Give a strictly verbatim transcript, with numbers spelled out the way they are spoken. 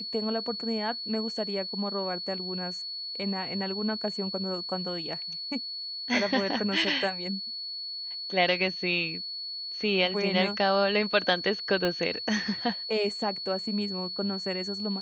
tengo la oportunidad, me gustaría como robarte algunas en, a- en alguna ocasión cuando, cuando viaje, para poder conocer también. Claro que sí. Sí, al fin y al Bueno, cabo lo importante es conocer. exacto, así mismo, conocer eso es lo más